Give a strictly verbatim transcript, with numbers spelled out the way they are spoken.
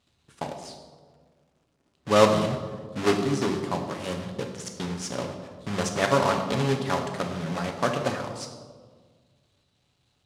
Well then, you will easily comprehend that the scheme so. You must never on any account come near my part of the house.